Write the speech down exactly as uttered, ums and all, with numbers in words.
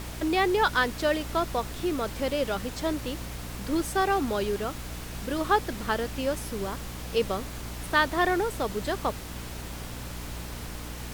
ଅନ୍ୟାନ୍ୟ ଆଞ୍ଚଳିକ ପକ୍ଷୀ ମଧ୍ୟରେ ରହିଛନ୍ତି ଧୂସର ମୟୂର, ବୃହତ୍ ଭାରତୀୟ ଶୁଆ ଏବଂ ସାଧାରଣ ସବୁଜ କପ୍ ।